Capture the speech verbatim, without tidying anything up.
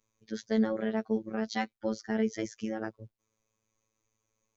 dituzten aurrerako urratsak pozgarri zaizkidalako.